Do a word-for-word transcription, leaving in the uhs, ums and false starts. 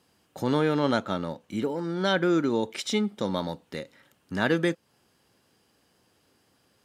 この世の中のいろんなルールをきちんと守って、なるべく